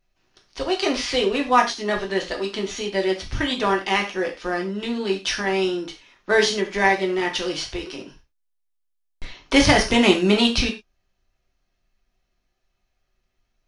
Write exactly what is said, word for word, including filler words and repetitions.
So we can see, we've watched enough of this that we can see that it's pretty darn accurate for a newly trained version of Dragon Naturally Speaking. This has been a mini tutorial.